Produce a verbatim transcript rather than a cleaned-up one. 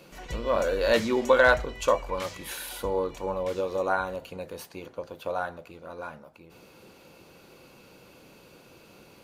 Egy jó barátod csak van, aki szólt volna, vagy az a lány, akinek ezt írtad, hogyha lánynak írtál, lánynak írtad.